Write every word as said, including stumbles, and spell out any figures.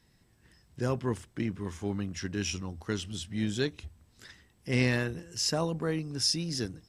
They'll be performing traditional Christmas music and celebrating the season